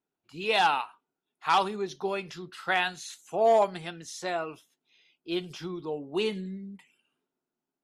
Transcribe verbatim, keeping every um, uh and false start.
idea how he was going to transform himself into the wind.